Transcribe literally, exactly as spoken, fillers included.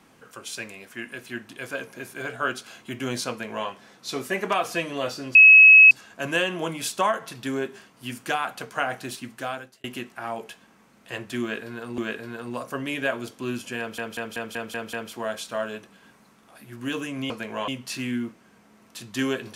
for singing. If you if you if it, if it hurts, you're doing something wrong. So think about singing lessons, and then when you start to do it, you've got to practice. You've got to take it out and do it and do it. And for me, that was blues jams, jams, jams, jams, jams, jams, jams, where I started. You really need something wrong. You need to to do it and